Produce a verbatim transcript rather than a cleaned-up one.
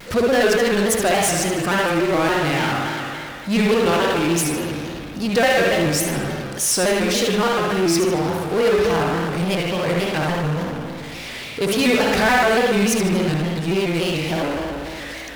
put those feminist faces in front of you right now, you will not abuse them. You don't abuse them, so you should not abuse your wife or your partner or any other woman. If you are currently abusing women, you need help.